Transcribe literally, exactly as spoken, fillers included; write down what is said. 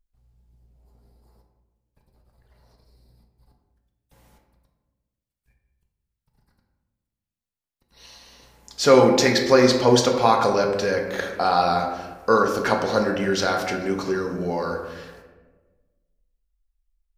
So it takes place post-apocalyptic uh, Earth a couple hundred years after nuclear war.